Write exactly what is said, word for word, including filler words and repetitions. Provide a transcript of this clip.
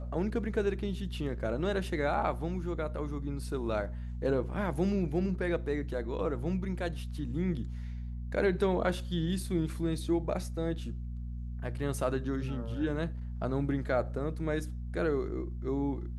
A única brincadeira que a gente tinha, cara, não era chegar, ah, vamos jogar tal joguinho no celular. Era, ah, vamos, vamos pega-pega aqui agora, vamos brincar de estilingue. Cara, então acho que isso influenciou bastante a criançada de hoje em Não, dia, é. né? A não brincar tanto, mas, cara, eu, eu, eu